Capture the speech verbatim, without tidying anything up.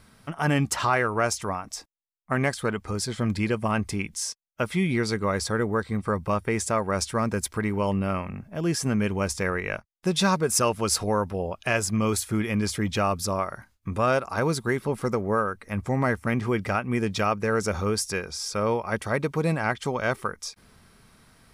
an entire restaurant. Our next Reddit post is from Dita Von Teets. A few years ago, I started working for a buffet-style restaurant that's pretty well known, at least in the Midwest area. The job itself was horrible, as most food industry jobs are. But I was grateful for the work and for my friend who had gotten me the job there as a hostess, so I tried to put in actual effort.